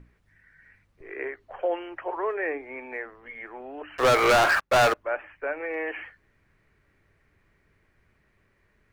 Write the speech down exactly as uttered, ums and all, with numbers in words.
کنترل این ویروس و رهبر بستنش